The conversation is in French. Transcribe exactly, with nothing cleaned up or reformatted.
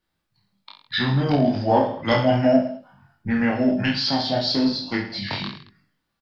Je mets aux voix l'amendement numéro mille cinq cent seize rectifié.